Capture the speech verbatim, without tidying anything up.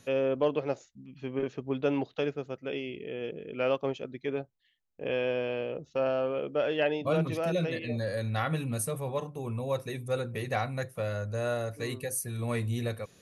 آه، برضو احنا في في في بلدان مختلفة، فتلاقي آه، العلاقة مش قد كده. آه، فبقى يعني هو دلوقتي بقى المشكلة إن تلاقي. إن إن عامل المسافة برضه، إن هو تلاقيه في بلد بعيدة عنك، فده تلاقيه مم. كسل إن هو يجي لك.